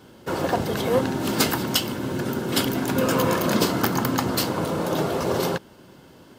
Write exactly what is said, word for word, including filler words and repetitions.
Up to two.